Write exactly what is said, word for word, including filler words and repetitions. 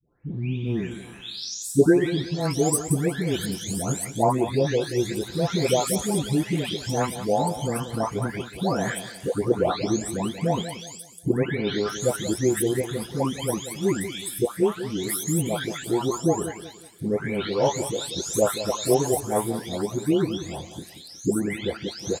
Mm. The Davidson Town Board of Commissioners meeting tonight. On the agenda is a discussion about implementation of the town's long-term comprehensive plan that was adopted in twenty twenty. Commissioners are expected to hear data from twenty twenty-three, the first year key metrics were reported. Commissioners are also set to discuss affordable housing eligibility policies. The meeting